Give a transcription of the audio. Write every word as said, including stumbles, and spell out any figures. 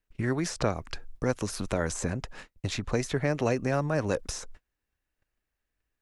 Here we stopped, breathless with our ascent, and she placed her hand lightly on my lips.